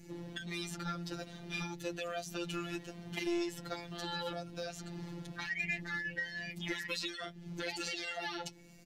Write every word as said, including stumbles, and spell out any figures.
Please come to the heart of the rest of Druid. Please come to the front desk. There's Bashira. There's Bashira.